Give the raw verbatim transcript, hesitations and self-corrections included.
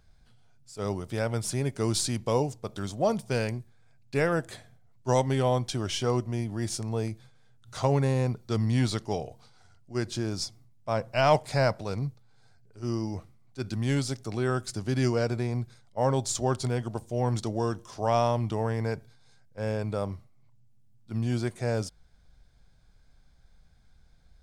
So if you haven't seen it, go see both. But there's one thing Derek brought me on to or showed me recently, Conan the Musical, which is by Al Kaplan, who did the music, the lyrics, the video editing. Arnold Schwarzenegger performs the word Crom during it. And um, the music has